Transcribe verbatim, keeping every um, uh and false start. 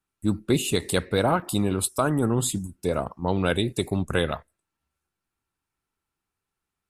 Più pesci acchiapperà chi nello stagno non si butterà, ma una rete comprerà.